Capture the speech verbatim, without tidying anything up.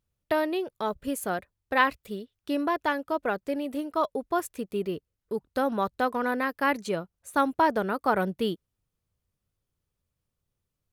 Returning officer ପ୍ରାର୍ଥୀ କିମ୍ବା ତାଙ୍କ ପ୍ରତିନିଧିଙ୍କ ଉପସ୍ଥିତିରେ ଉକ୍ତ ମତଗଣନା କାର୍ଯ୍ୟ ସମ୍ପାଦନ କରନ୍ତି ।